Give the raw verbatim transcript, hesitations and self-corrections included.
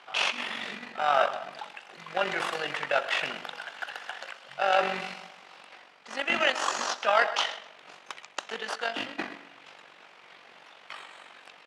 Uh, wonderful introduction. Um, does anybody want to start the discussion?